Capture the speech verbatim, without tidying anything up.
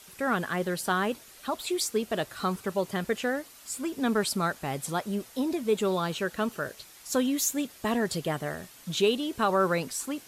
on either side helps you sleep at a comfortable temperature. Sleep Number smart beds let you individualize your comfort, so you sleep better together. J D Power ranks Sleep